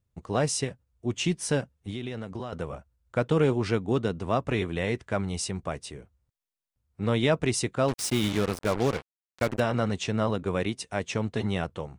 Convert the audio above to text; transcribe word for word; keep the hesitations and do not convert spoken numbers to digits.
классе учится Елена Гладова, которая уже года два проявляет ко мне симпатию. Но я пресекал все ее разговоры, когда она начинала говорить о чем-то не о том.